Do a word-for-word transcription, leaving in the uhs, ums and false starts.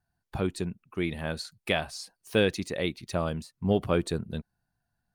potent greenhouse gas, thirty to eighty times more potent than